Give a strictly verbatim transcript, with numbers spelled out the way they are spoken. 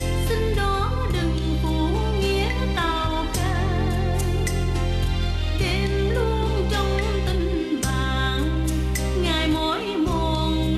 Xin đó đừng phụ nghĩa tào ca, đêm luôn trong tình bạn, ngày mỗi một